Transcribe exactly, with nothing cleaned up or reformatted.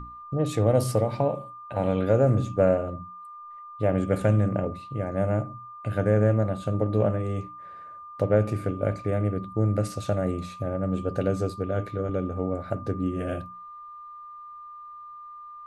ماشي. وانا الصراحة على الغدا مش ب يعني مش بفنن قوي. يعني انا غدايا دايما عشان برضو انا ايه طبيعتي في الاكل، يعني بتكون بس عشان اعيش. يعني انا مش بتلذذ بالاكل ولا اللي هو حد بي